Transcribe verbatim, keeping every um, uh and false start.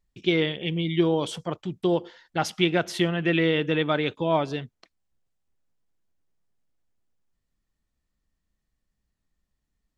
che è meglio soprattutto la spiegazione delle, delle varie cose.